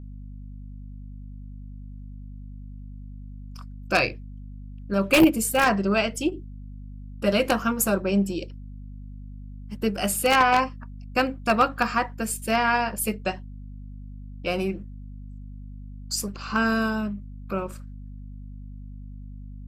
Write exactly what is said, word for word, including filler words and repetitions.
طيب لو كانت الساعة دلوقتي تلاتة وخمسة وأربعين دقيقة، هتبقى الساعة كم تبقى حتى الساعة ستة؟ يعني سبحان، برافو.